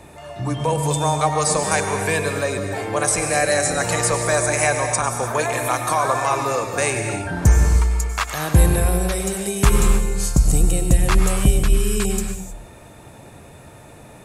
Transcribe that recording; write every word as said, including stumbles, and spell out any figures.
We both was wrong, I was so hyperventilating. When I seen that ass and I came so fast, I ain't had no time for waiting. I call her my little baby. I've been up lately, thinking that maybe